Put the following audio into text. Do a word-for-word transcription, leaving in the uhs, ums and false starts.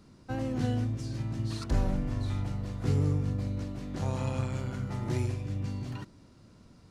Silence starts. Who are we?